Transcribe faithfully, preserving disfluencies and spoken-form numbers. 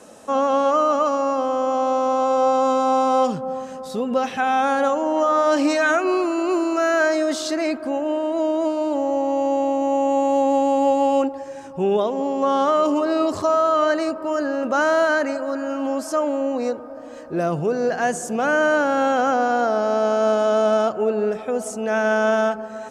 Subhanallahi amma yushrikun. Huwallahul khaliqul bari'ul musawwir, lahul asma'ul husna.